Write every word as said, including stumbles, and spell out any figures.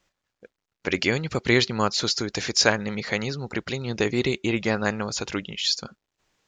В регионе по-прежнему отсутствует официальный механизм укрепления доверия и регионального сотрудничества.